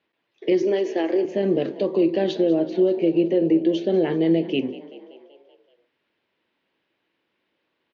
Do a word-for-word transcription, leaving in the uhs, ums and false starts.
Ez naiz harritzen bertoko ikasle batzuek egiten dituzten lanenekin.